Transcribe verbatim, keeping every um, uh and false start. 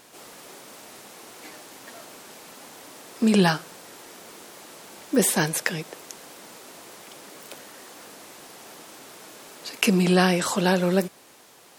מילה בסנסקריט, שכמילה יכולה לא להגיד